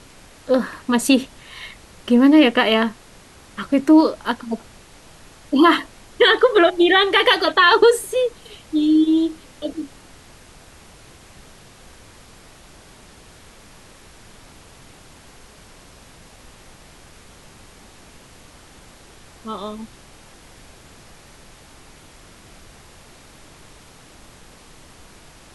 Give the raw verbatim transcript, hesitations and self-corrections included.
Eh, masih gimana ya Kak ya? Aku itu aku ya, aku belum bilang Kakak kok tahu sih. Ih, aduh. Oh, oh.